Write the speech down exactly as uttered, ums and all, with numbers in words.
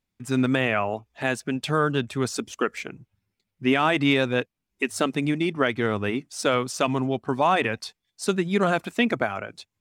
in the mail has been turned into a subscription. The idea that it's something you need regularly, so someone will provide it so that you don't have to think about it.